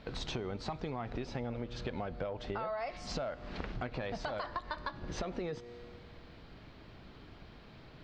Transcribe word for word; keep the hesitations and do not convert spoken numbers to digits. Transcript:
It's two, and something like this, hang on, let me just get my belt here. All right. So, okay, so something is